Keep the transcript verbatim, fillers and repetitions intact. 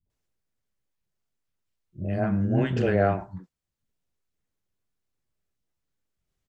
É muito Muito legal. legal.